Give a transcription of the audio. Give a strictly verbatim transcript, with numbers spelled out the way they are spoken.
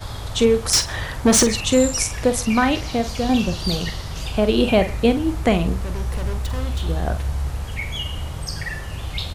Jukes, Missus Jukes, this might have done with me had he had anything that he could have told you of.